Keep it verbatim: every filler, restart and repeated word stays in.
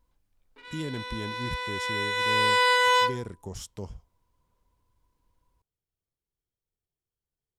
pienempien yhteisöjen verkosto